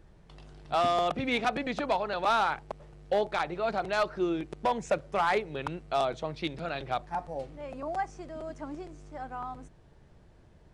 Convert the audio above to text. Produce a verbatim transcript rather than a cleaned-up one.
เอ่อพี่บีครับพี่บีช่วยบอกเขาหน่อยว่าโอกาสที่เขาทำได้ก็คือต้องสไตรค์เหมือนเอ่อชองชินเท่านั้นครับครับผม네 용화 씨도 정신처럼